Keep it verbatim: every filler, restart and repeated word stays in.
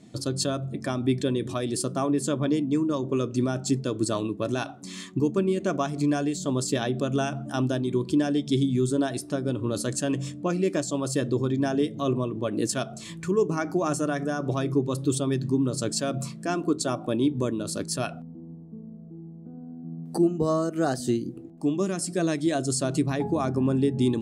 सक्छ। काम बिग्रने भयले सताउनेछ भने न्यून उपलब्धिमा चित्त बुझाउनु पर्ला। गोपनीयता बाहिरिनाले समस्या आइपर्ला। आम्दानी रोकिनाले केही योजना स्थगन हुन सक्छन्। पहिलेका समस्या दोहोरिनाले अलमल बढ्नेछ। ठूलो भागको आशा राख्दा भएको वस्तु समेत गुम्न सक्छ। कामको चाप पनि बढ्न सक्छ। कुम्भ राशि। कुम्भ राशिका लागि आज साथीभाइको आगमनले दिन